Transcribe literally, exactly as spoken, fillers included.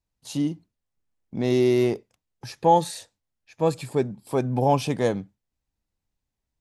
Si, mais je pense, je pense qu'il faut être, faut être branché quand même.